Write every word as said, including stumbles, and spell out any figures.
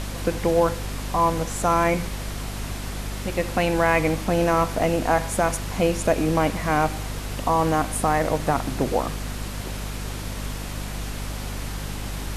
the door on the side. Take a clean rag and clean off any excess paste that you might have on that side of that door.